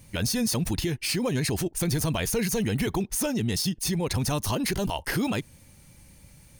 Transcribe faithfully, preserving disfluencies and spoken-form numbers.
原先享补贴十万元首付，三千三百三十三元月供，三年免息，期末厂家残值担保可买。